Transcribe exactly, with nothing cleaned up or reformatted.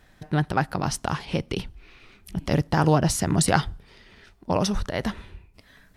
välttämättä vaikka vastaa heti, että yrittää luoda semmoisia olosuhteita.